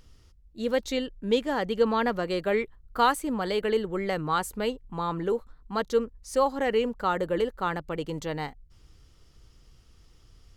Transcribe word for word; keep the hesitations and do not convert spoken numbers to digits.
இவற்றில் மிக அதிகமான வகைகள் காசி மலைகளில் உள்ள மாஸ்மை, மாம்லூஹ் மற்றும் சோஹ்ரரிம் காடுகளில் காணப்படுகின்றன.